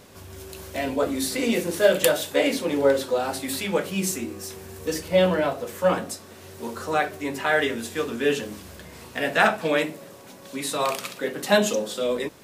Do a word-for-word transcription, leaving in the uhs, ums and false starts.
And what you see is, instead of Jeff's face when he wears glass, you see what he sees. This camera out the front will collect the entirety of his field of vision. And at that point, we saw great potential. So in